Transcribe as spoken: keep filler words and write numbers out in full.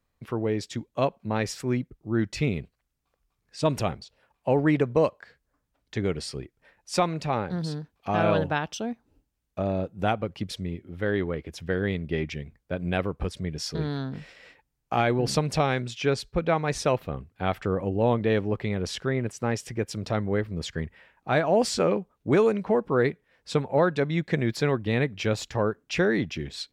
for ways to up my sleep routine. Sometimes I'll read a book to go to sleep. Sometimes mm-hmm. How The Bachelor? Uh, that book keeps me very awake. It's very engaging. That never puts me to sleep. Mm. I will sometimes just put down my cell phone after a long day of looking at a screen. It's nice to get some time away from the screen. I also will incorporate some R W Knutson organic Just Tart cherry juice